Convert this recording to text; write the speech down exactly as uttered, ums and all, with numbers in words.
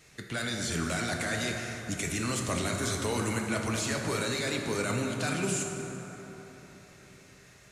Planes de celular en la calle y que tiene unos parlantes a todo volumen, la policía podrá llegar y podrá multarlos.